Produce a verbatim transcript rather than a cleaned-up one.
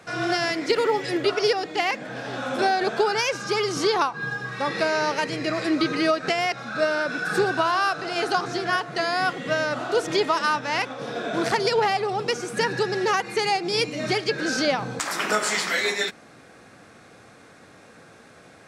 نديروا لهم اون بيبليوتيك في لو كوليج ديال الجهه. دونك غادي نديروا اون بيبليوتيك مكتوبه بلي زورديناتور بتو سكي فا افيك، ونخليوها لهم باش يستافدوا منها التلاميذ ديال ديك الجهه.